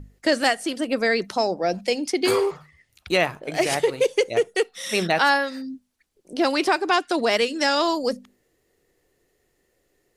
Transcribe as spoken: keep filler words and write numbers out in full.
Because that seems like a very Paul Rudd thing to do. Yeah, exactly. Yeah. I mean, that's... Um, can we talk about the wedding, though? With